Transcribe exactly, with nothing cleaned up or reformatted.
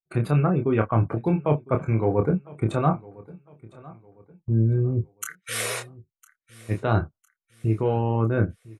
괜찮나? 이거 약간 볶음밥 같은 거거든? 괜찮아? 음, 일단, 이거는